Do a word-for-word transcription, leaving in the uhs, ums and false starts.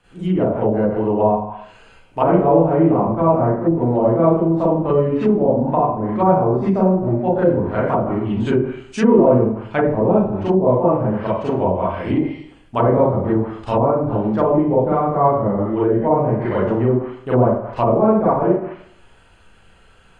依日報嘅報導話，買樓喺南加大公共外交中心對超過五百名街校師生向國際媒體發表演說，主要內容係台灣同中國嘅關係及中國崛起。米高強調，台灣同周邊國家加強互利關係極為重要，因為台灣架喺